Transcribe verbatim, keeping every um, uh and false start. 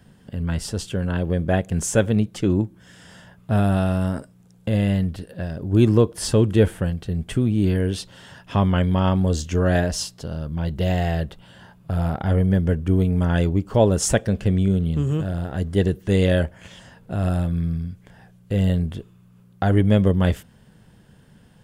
and my sister and I went back in seventy-two, uh, and uh, we looked so different in two years, how my mom was dressed, uh, my dad. Uh, I remember doing my, we call it second communion. Mm-hmm. Uh, I did it there. Um, and I remember my